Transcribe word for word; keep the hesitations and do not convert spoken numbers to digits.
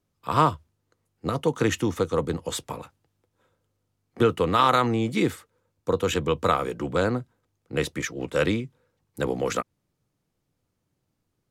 Aha, na to Krištůfek Robin ospal. Byl to náramný div, protože byl právě duben, nejspíš úterý, nebo možná